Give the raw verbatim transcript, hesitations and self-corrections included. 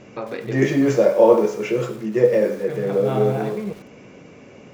They should use like all the social media apps that they were